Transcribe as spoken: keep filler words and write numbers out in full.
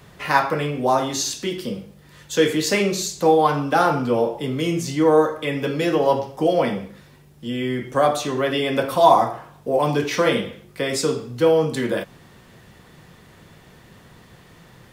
happening while you're speaking. So if you're saying sto andando, it means you're in the middle of going. You perhaps you're already in the car or on the train. Okay, so don't do that.